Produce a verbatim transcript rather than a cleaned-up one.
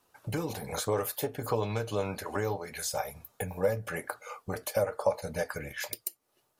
Buildings were of typical Midland Railway design in red brick with terracotta decoration.